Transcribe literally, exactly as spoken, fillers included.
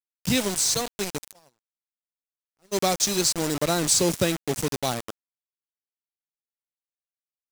Give them something to follow. I don't know about you this morning, but I am so thankful for the Bible.